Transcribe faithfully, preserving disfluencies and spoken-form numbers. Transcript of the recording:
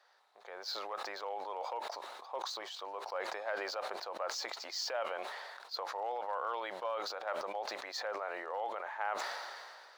Okay, this is what these old little hook, hooks used to look like. They had these up until about sixty-seven. So for all of our early bugs that have the multi-piece headliner, you're all going to have